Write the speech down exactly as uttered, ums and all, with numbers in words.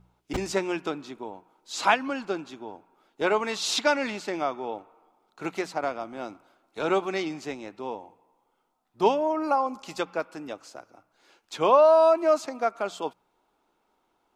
인생을 던지고 삶을 던지고 여러분의 시간을 희생하고 그렇게 살아가면 여러분의 인생에도 놀라운 기적 같은 역사가 전혀 생각할 수 없